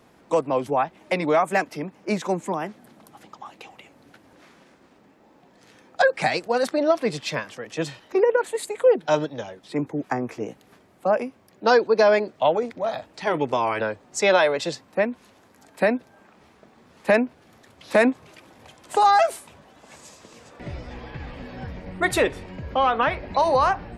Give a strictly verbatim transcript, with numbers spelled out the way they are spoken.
God knows why. Anyway, I've lamped him. He's gone flying. I think I might have killed him. OK, well, it's been lovely to chat, Richard. Can you lend us fifty quid? Um, no. Simple and clear. thirty? No, we're going. Are we? Where? Terrible bar, I know. See you later, Richard. Ten? Ten? Ten? Ten? Five? Richard! All right, mate. All right.